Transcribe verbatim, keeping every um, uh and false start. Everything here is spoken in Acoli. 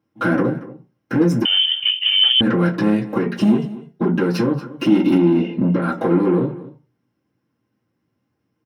Kado president rwatte kwedgi odoco ki i bar Kololo